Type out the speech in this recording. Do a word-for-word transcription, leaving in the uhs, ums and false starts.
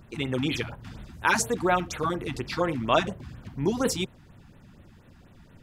in Indonesia. As the ground turned into churning mud, Mulus